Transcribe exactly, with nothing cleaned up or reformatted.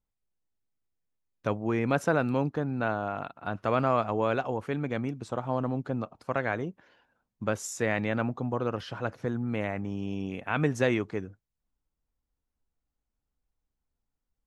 طب ومثلا ممكن آه، طب انا هو لا هو فيلم جميل بصراحة وانا ممكن اتفرج عليه. بس يعني انا ممكن برضه ارشح لك فيلم يعني عامل زيه كده.